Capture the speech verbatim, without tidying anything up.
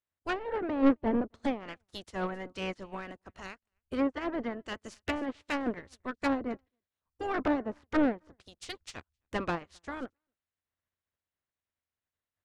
Whatever may have been the plan of Quito in the days of Huayna Capac, it is evident that the Spanish founders were guided more by the spirits of Pichincha than by astronomy.